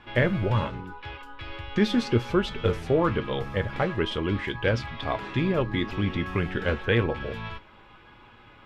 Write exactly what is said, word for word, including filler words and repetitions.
M one. This is the first affordable and high-resolution desktop D L P three D printer available.